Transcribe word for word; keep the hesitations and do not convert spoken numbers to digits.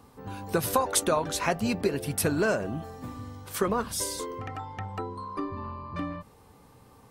The fox dogs had the ability to learn from us.